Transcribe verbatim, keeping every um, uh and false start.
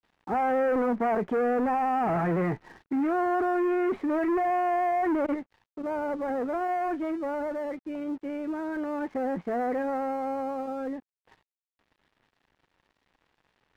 Айну паркенали, юру сверлели, лабай лоджи ваверкинти мано сесерали.